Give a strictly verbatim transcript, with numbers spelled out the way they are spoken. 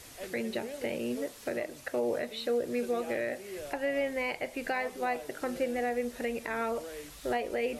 friend Justine, so that's cool if she'll let me vlog her. Other than that, if you guys like the content that I've been putting out lately,